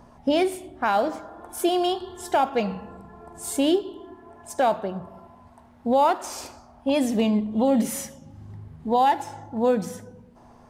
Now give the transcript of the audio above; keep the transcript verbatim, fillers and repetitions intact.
His house. See me stopping. See stopping. Watch his woods. Watch woods.